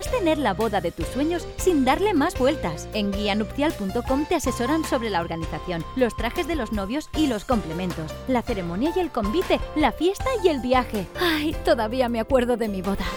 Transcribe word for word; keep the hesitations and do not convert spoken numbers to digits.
tener la boda de tus sueños sin darle más vueltas. En guía nupcial punto com te asesoran sobre la organización, los trajes de los novios y los complementos, la ceremonia y el convite, la fiesta y el viaje. Ay, todavía me acuerdo de mi boda.